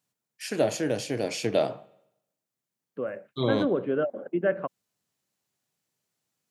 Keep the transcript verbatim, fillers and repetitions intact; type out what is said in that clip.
是的是的是的是的。对，但是嗯。我觉得你在考